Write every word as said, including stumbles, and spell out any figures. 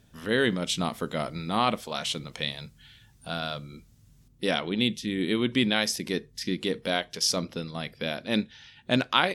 very much not forgotten, not a flash in the pan. Um, yeah, we need to, it would be nice to get, to get back to something like that. And, and I,